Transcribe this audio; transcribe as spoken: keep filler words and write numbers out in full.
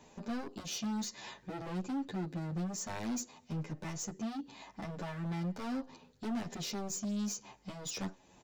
Although issues relating to building size and capacity, environmental inefficiencies, and structural